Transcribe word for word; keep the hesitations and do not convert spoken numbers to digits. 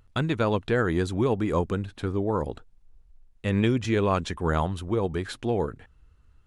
Undeveloped areas will be opened to the world, and new geologic realms will be explored.